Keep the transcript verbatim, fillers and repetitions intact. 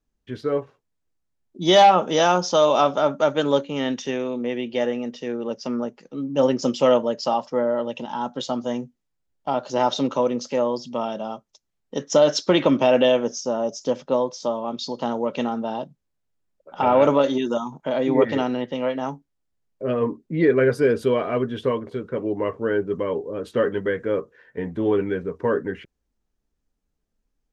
Yourself? Yeah, yeah. So I've I've I've been looking into maybe getting into like some like building some sort of like software or like an app or something. Uh, because I have some coding skills, but uh, it's uh, it's pretty competitive. It's uh, it's difficult, so I'm still kind of working on that. Uh, what Uh, about you though? Are, are you working yeah. on anything right now? Um, yeah, like I said, so I, I was just talking to a couple of my friends about uh, starting it back up and doing it as a partnership.